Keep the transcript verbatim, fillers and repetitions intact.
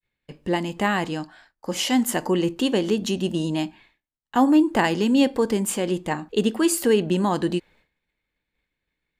planetario, coscienza collettiva e leggi divine, aumentai le mie potenzialità e di questo ebbi modo di